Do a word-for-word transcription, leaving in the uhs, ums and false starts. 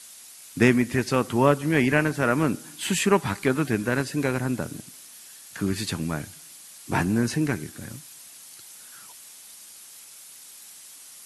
내 밑에서 도와주며 일하는 사람은 수시로 바뀌어도 된다는 생각을 한다면 그것이 정말 맞는 생각일까요?